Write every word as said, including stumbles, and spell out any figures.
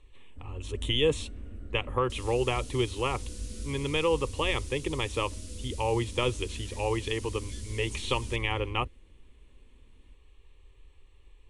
Uh, Zacchaeus, that Hurts rolled out to his left. And in the middle of the play, I'm thinking to myself, he always does this. He's always able to make something out of nothing.